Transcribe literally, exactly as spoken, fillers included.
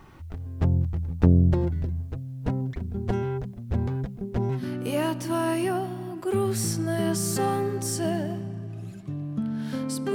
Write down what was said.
Я твое грустное солнце.